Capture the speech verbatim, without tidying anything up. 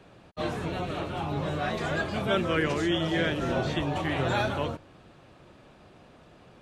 任何有意愿与兴趣的人都。